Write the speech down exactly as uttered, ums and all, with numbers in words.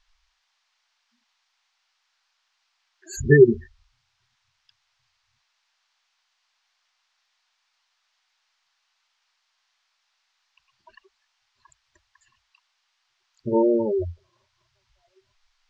Sí. Oh.